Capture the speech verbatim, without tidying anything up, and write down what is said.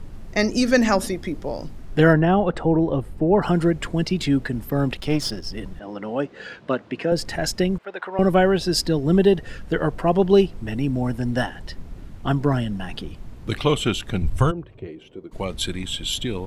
and even healthy people. There are now a total of four hundred twenty-two confirmed cases in Illinois, but because testing for the coronavirus is still limited, there are probably many more than that. I'm Brian Mackey. The closest confirmed case to the Quad Cities is still